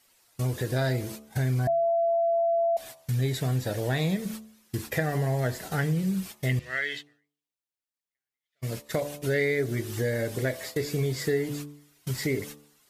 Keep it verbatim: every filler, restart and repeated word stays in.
Well, today, homemade. And these ones are lamb with caramelised onion and rosemary. On the top there with the black sesame seeds. You see it.